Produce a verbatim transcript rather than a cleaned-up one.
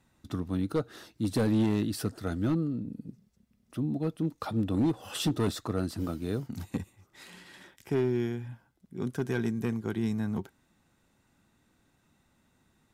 들어보니까 이 자리에 있었더라면 좀 뭐가 좀 감동이 훨씬 더 했을 거라는 생각이에요. 네. 그 운터 델 린덴 거리에 있는